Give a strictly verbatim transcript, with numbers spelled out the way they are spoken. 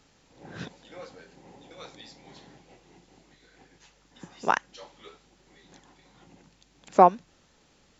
what from